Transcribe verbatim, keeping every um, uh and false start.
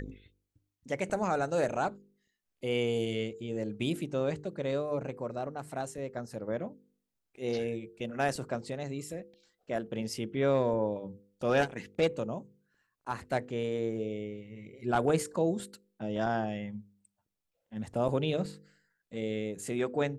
Ya que estamos hablando de rap eh, y del beef y todo esto, creo recordar una frase de Canserbero eh, que en una de sus canciones dice que al principio todo era respeto, ¿no? Hasta que la West Coast, allá en, en Estados Unidos, eh, se dio cuenta